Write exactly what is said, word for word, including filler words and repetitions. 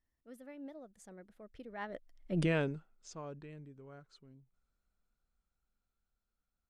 It was the very middle of the summer before Peter Rabbit again saw Dandy the Waxwing.